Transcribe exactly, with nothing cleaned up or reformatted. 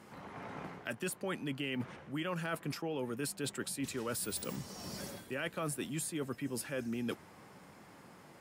At this point in the game, we don't have control over this district's C T O S system. The icons that you see over people's head mean that